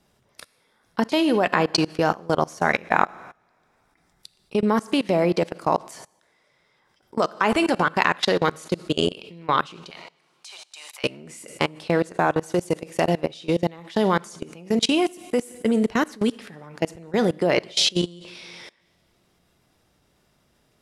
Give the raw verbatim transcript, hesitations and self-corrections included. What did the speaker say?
I'll tell you what I do feel a little sorry about. It must be very difficult. Look, I think Ivanka actually wants to be in Washington to do things and cares about a specific set of issues and actually wants to do things. And she has this, I mean, the past week for Ivanka has been really good. She